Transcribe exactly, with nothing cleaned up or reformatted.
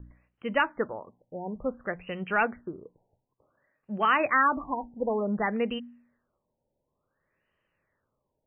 deductibles, and prescription drug fees. Why add hospital indemnity?